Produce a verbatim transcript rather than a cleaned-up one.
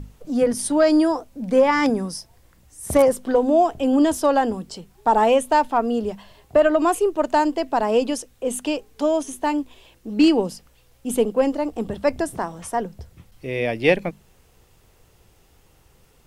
y el sueño de años se desplomó en una sola noche para esta familia. Pero lo más importante para ellos es que todos están vivos y se encuentran en perfecto estado de salud. Eh, ayer